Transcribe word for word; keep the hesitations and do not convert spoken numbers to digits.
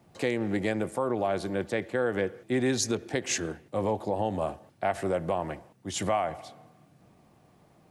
came and began to fertilize it and to take care of it. It is the picture of Oklahoma after that bombing. We survived.